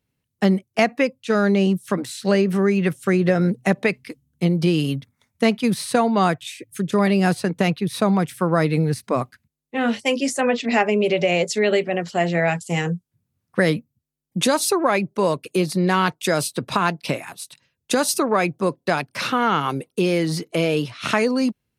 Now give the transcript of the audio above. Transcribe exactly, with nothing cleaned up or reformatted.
An epic journey from slavery to freedom. Epic indeed. Thank you so much for joining us, and thank you so much for writing this book. Oh, thank you so much for having me today. It's really been a pleasure, Roxanne. Great. Just the Right Book is not just a podcast. just the right book dot com is a highly